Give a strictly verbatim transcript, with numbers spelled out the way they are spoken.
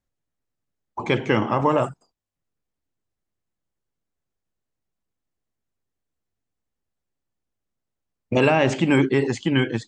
pour quelqu'un. Ah voilà. Mais là, est-ce qu'il ne, est-ce qu'il ne, est-ce